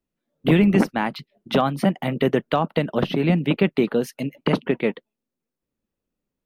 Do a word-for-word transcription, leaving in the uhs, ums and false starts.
During this match, Johnson entered the top ten Australian wicket-takers in Test cricket.